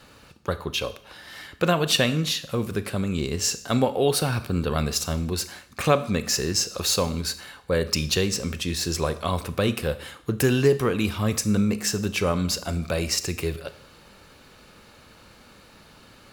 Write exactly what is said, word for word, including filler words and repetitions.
record shop. But that would change over the coming years. And what also happened around this time was club mixes of songs where D Js and producers like Arthur Baker would deliberately heighten the mix of the drums and bass to give